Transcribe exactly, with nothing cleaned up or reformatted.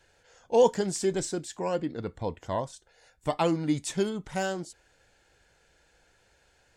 Or consider subscribing to the podcast for only two pounds.